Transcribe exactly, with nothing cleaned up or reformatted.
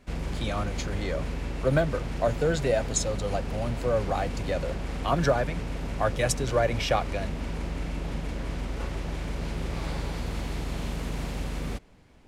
Keanu Trujillo. Remember, our Thursday episodes are like going for a ride together. I'm driving, our guest is riding shotgun.